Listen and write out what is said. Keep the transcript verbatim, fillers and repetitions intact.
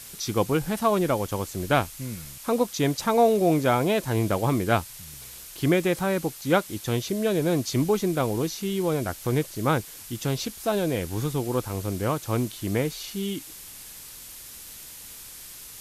직업을 회사원이라고 적었습니다. 음. 한국 지엠 창원 공장에 다닌다고 합니다. 음. 김해대 사회복지학 이천십 년에는 진보신당으로 시의원에 낙선했지만 이천십사 년에 무소속으로 당선되어 전 김해 시